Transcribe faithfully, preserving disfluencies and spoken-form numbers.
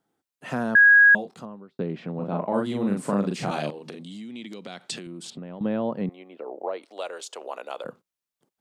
have an adult conversation without arguing in front of the child, then you need to go back to snail mail and you need to write letters to one another.